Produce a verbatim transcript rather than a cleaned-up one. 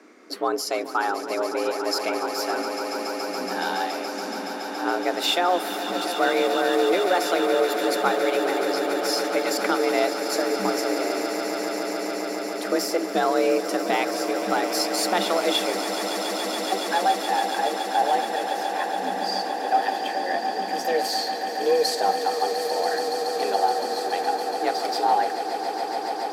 There's one save file, they will be in this game also. Uh, I've got the shelf, which is where you learn new wrestling moves just by reading magazines. They just come in at certain points in the game. Twisted belly to back suplex, special issue. I like that. I, I like that it just happens. You don't have to trigger it. Because there's new stuff to hunt for in the levels to make up. Yep. So it's not like